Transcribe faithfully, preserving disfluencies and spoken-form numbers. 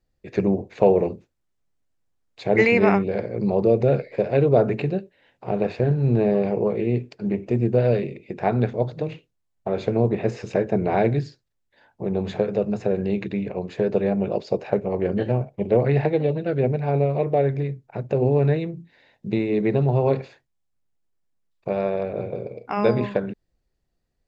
يقتلوه فورا. مش عارف ليه ليه بقى؟ ال- الموضوع ده قالوا بعد كده، علشان آه، هو ايه بيبتدي بقى يتعنف اكتر، علشان هو بيحس ساعتها انه عاجز، وانه مش هيقدر مثلا يجري، او مش هيقدر يعمل ابسط حاجه هو بيعملها، اللي هو اي حاجه بيعملها بيعملها على اربع رجلين، حتى وهو نايم بي- بينام وهو واقف. فده اه. بيخليه